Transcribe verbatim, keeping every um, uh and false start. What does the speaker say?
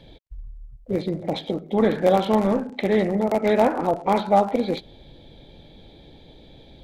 Les infraestructures de la zona creen una barrera al pas d'altres estacions.